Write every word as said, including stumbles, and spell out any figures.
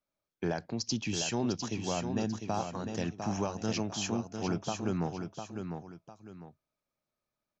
La Constitution ne prévoit même pas un tel pouvoir d'injonction pour le Parlement.